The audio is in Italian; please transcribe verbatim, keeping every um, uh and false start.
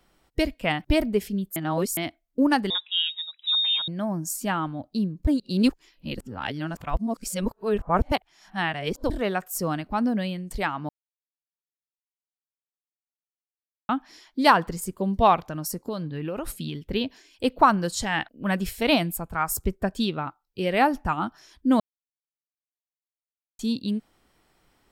Perché, per definizione, una delle non siamo impegni una trauma che siamo col corpo era in relazione quando noi entriamo gli altri si comportano secondo i loro filtri e quando c'è una differenza tra aspettativa e realtà noi in